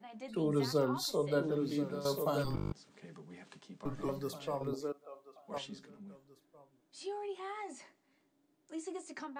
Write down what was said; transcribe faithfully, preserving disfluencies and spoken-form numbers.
I did two results, so that will be the final. Okay, but we have to keep our of this problem. Or she's gonna win. She already has. Lisa gets to come back.